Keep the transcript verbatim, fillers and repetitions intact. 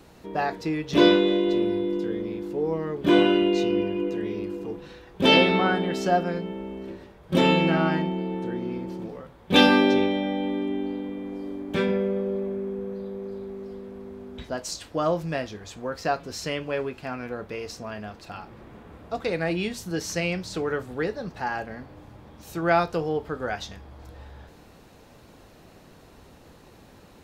Back to G, two, three, four, one, two, three, four. A minor seven, E nine, three, four, G. That's twelve measures. Works out the same way we counted our bass line up top. Okay, and I used the same sort of rhythm pattern throughout the whole progression.